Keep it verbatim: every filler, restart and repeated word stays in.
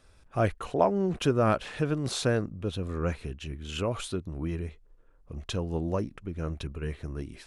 I clung to that heaven-sent bit of wreckage, exhausted and weary, until the light began to break in the east.